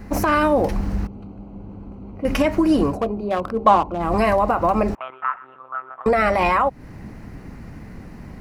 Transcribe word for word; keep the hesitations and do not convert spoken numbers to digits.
เศร้าคือแค่ผู้หญิงคนเดียวคือบอกแล้วไงว่าแบบว่ามันเป็นละนานแล้ว